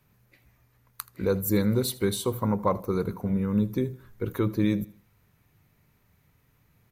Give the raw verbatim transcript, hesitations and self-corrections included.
Le aziende spesso fanno parte delle community perché utilizzano